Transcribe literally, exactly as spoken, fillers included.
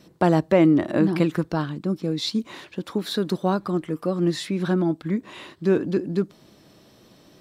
pas la peine euh, quelque part. Et donc il y a aussi, je trouve, ce droit, quand le corps ne suit vraiment plus, de, de, de